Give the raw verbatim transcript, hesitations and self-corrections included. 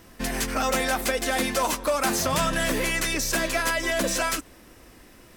Ahora hay la fecha y dos corazones y dice calle San